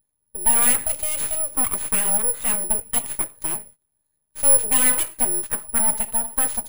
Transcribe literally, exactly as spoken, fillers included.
The application for asylum has been accepted since they are victims of political persecution.